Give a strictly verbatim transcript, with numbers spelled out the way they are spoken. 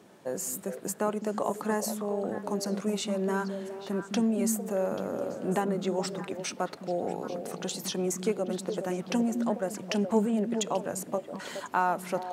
Z, z teorii tego okresu koncentruje się na tym, czym jest dane dzieło sztuki. W przypadku twórczości Strzemińskiego będzie to pytanie, czym jest obraz i czym powinien być obraz, a w przypadku